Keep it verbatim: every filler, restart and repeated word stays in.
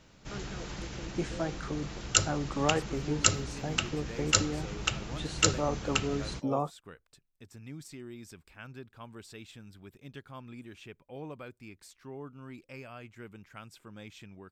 If I could, I would write a huge encyclopedia just about the world's lost. Script. It's a new series of candid conversations with Intercom leadership all about the extraordinary A I-driven transformation we're